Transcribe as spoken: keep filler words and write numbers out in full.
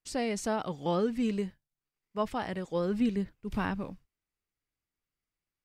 sagde jeg så rådvilde. Hvorfor er det rådvilde, du peger på?